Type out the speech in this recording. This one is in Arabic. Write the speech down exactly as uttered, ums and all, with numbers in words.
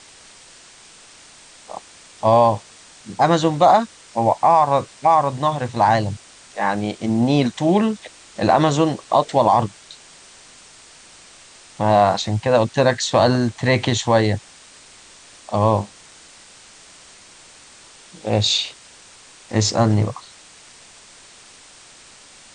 اه، الامازون بقى هو اعرض اعرض نهر في العالم. يعني النيل طول، الامازون اطول عرض. فعشان كده قلت لك سؤال تريكي شوية. اه. ماشي، اسألني بقى.